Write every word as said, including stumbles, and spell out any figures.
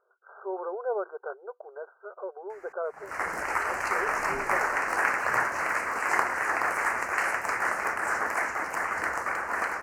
sobre una varietat no connexa al volum de cada component.